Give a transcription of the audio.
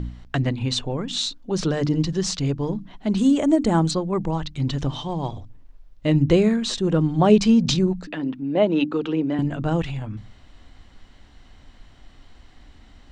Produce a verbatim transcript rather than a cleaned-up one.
And then his horse was led into the stable, and he and the damsel were brought into the hall. And there stood a mighty duke and many goodly men about him.